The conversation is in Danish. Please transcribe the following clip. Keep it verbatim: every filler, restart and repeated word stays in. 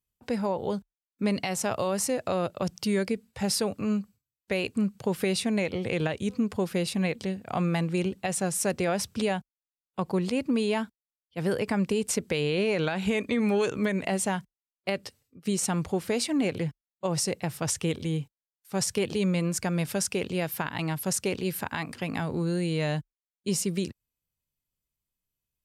behovet, men altså også at, at dyrke personen bag den professionelle, eller i den professionelle, om man vil. Altså, så det også bliver at gå lidt mere, jeg ved ikke, om det er tilbage eller hen imod, men altså, at vi som professionelle også er forskellige. Forskellige mennesker med forskellige erfaringer, forskellige forankringer ude i, uh, i civil.